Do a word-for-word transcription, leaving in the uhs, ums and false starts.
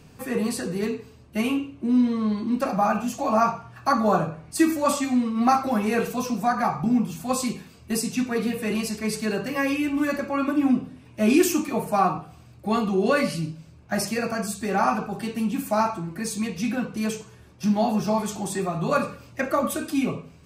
referência dele em um, um trabalho de escolar. Agora, se fosse um maconheiro, se fosse um vagabundo, se fosse esse tipo aí de referência que a esquerda tem, aí não ia ter problema nenhum. É isso que eu falo, quando hoje a esquerda está desesperada porque tem de fato um crescimento gigantesco de novos jovens conservadores, é por causa disso aqui, ó.